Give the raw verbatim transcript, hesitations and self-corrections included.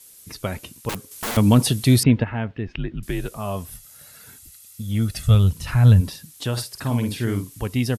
back, but uh, Munster do seem to have this little bit of youthful talent just coming, coming through. through. But these are